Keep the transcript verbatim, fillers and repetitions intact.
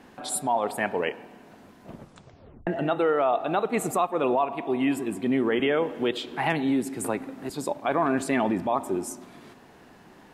smaller sample rate. And another, uh, another piece of software that a lot of people use is G N U Radio, which I haven't used because like, it's just, I don't understand all these boxes.